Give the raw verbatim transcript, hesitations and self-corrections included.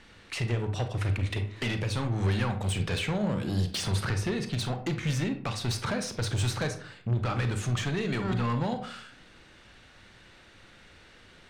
accéder à vos propres facultés. Et les patients que vous voyez en consultation, qui sont stressés, est-ce qu'ils sont épuisés par ce stress? Parce que ce stress nous permet de fonctionner, mais au mmh. bout d'un moment,